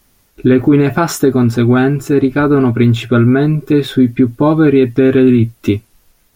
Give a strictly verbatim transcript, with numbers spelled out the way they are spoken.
Le cui nefaste conseguenze ricadono principalmente sui più poveri e derelitti.